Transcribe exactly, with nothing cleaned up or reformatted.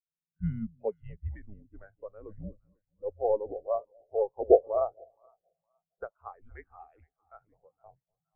คือพอทีมที่ไปดูใช่ไหมตอนนั้นเรายุ่งแล้วพอเราบอกว่าพอเขาบอกว่าจะขายหรือไม่ขายอ่ะเราบอกเอ้า